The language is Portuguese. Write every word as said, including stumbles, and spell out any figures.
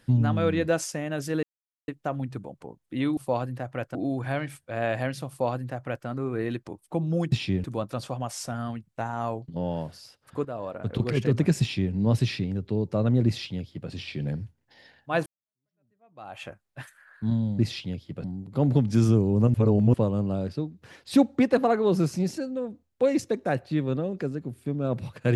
Na maioria Hum, das cenas ele tá muito bom, pô. E o Ford interpretando, o Harry, é, Harrison Ford interpretando ele, pô, ficou muito assistir. bom, a transformação e tal. Nossa. Ficou da hora, Eu, eu tô, eu, gostei eu tenho que muito. assistir. Não assisti ainda. Tô, tá na minha listinha aqui pra assistir, né? Mas expectativa baixa. Hum, listinha aqui. pra- Como, como diz o Nando Faraday falando lá. Se o, se o Peter falar com você assim, você não põe expectativa, não? Quer dizer que o filme é uma porcaria.